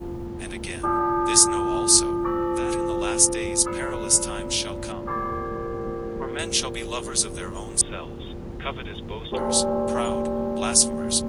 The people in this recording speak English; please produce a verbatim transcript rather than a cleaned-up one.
And again, this know also, that in the last days perilous times shall come. For men shall be lovers of their own selves, covetous, boasters, proud, blasphemers,